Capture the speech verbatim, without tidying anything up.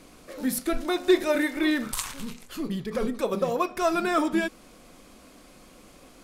biscuit में तिकारी cream मीठे का लिंक का बतावत कालने होती है